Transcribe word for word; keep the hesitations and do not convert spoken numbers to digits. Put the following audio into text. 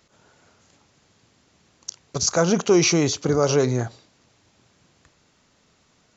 подскажи кто еще есть в приложении